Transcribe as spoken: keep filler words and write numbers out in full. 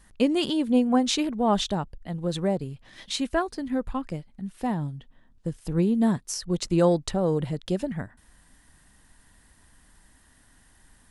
In the evening, when she had washed up and was ready, she felt in her pocket and found the three nuts which the old toad had given her.